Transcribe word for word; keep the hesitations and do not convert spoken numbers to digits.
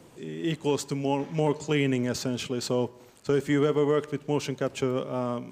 equals to more, more cleaning, essentially. So, so if you've ever worked with motion capture um,